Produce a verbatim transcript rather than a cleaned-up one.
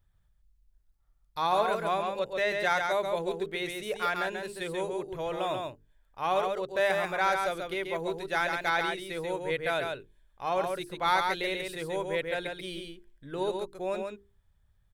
आओर हम ओतय जा कऽ बहुत बेसी आनन्द सेहो उठओलहुँ आओर ओतय हमरासभके बहुत जानकारी सेहो भेटल आओर सिखबाक लेल सेहो भेटल कि लोक कोन